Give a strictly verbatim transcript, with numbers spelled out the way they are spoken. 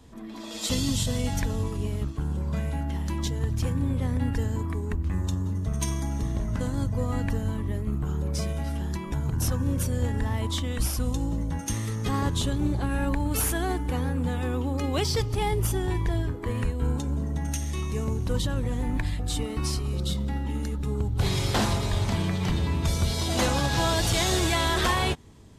沉睡头也不会带着天然的孤独，喝过的人忘记烦恼，从此来吃素。它纯而无色，甘而无味，是天赐的礼物。有多少人却弃之于不顾？流过天涯海